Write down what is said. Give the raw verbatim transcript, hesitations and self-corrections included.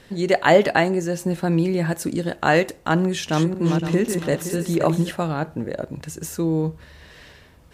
Jede alteingesessene Familie hat so ihre alt angestammten Pilzplätze, die auch nicht verraten werden. Das ist so,